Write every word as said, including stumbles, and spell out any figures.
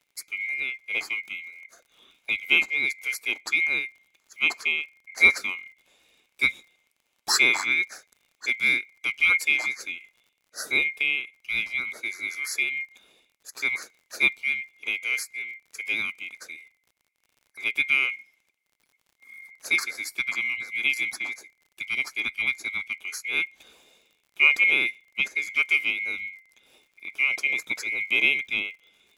wspólnego rozwiązania. Odważna jest dostarczona, zwłaszcza dzieciom, tych przeżyć, żeby dobrocie życie, święto leżące z Jezusem, w czymś ciepłym, radosnym, cudowniczym. Dlatego cieszę się z tego, że mogę z Gryzem przeżyć tegoroczne Wielkanoce Wielkopostne. Połączone, myślę, z gotowej nam, połączone z potrzebą baranka,